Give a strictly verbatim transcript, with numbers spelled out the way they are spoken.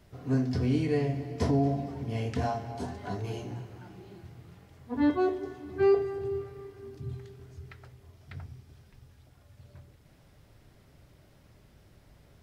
Mântuire Tu mi-ai dat. Amin.